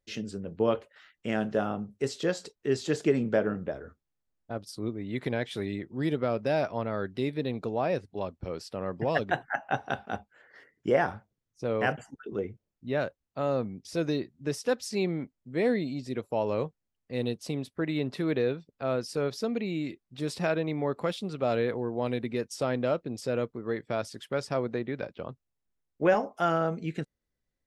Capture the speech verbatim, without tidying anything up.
in the book. And um, it's just, it's just getting better and better. Absolutely. You can actually read about that on our David and Goliath blog post on our blog. Yeah. So absolutely. Yeah. Um, so the, the steps seem very easy to follow, and it seems pretty intuitive. Uh, so if somebody just had any more questions about it or wanted to get signed up and set up with Rate Fast Express, how would they do that, John? Well, um, you can